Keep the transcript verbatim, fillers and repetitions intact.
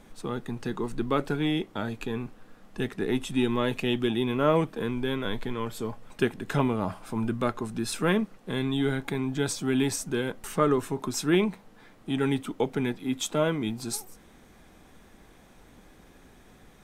So I can take off the battery, I can take the H D M I cable in and out, and then I can also take the camera from the back of this frame, and you can just release the follow focus ring. You don't need to open it each time, it just